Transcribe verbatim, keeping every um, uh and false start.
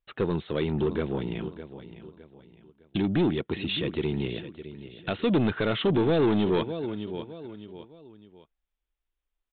скован своим благовонием. Любил я посещать Иринея. Особенно хорошо бывало у него